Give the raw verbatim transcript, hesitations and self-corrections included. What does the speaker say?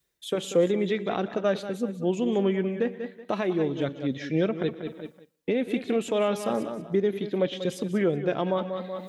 söz söylemeyecek ve arkadaşlarınızın bozulmama yönünde daha iyi olacak diye düşünüyorum. Hani benim fikrimi sorarsan, benim fikrim açıkçası bu yönde ama